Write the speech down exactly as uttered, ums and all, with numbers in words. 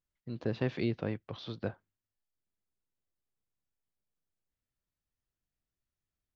انت شايف ايه طيب بخصوص ده؟